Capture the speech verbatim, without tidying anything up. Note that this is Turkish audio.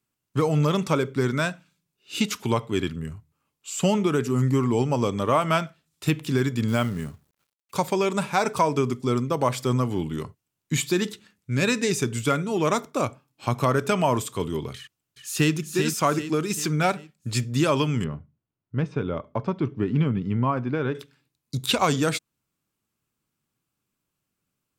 Ve onların taleplerine hiç kulak verilmiyor. Son derece öngörülü olmalarına rağmen tepkileri dinlenmiyor. Kafalarını her kaldırdıklarında başlarına vuruluyor. Üstelik neredeyse düzenli olarak da hakarete maruz kalıyorlar. Sevdikleri, Sev, saydıkları sev, isimler sev, ciddiye alınmıyor. Mesela Atatürk ve İnönü ima edilerek iki ay yaş